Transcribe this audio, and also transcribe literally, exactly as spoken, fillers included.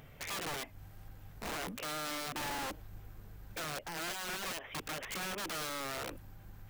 firme, porque eh, había una situación de